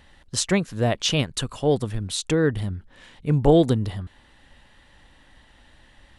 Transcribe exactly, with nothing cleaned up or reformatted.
The strength of that chant took hold of him, stirred him, emboldened him.